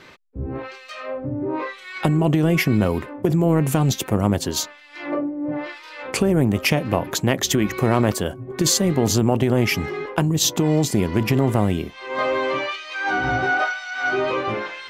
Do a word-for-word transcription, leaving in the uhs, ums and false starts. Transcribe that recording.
and modulation mode with more advanced parameters. Clearing the checkbox next to each parameter disables the modulation and restores the original value.